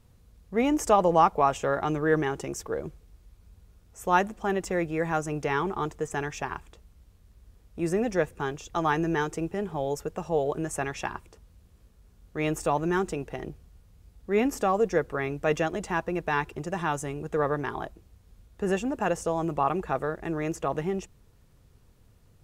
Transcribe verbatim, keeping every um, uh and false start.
Reinstall the lock washer on the rear mounting screw. Slide the planetary gear housing down onto the center shaft. Using the drift punch, align the mounting pin holes with the hole in the center shaft. Reinstall the mounting pin. Reinstall the drip ring by gently tapping it back into the housing with the rubber mallet. Position the pedestal on the bottom cover and reinstall the hinge.